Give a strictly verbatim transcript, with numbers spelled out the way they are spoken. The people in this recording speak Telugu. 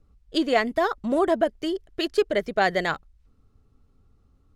ఇది అంతా మూఢభక్తి, పిచ్చి ప్రతిపాదన.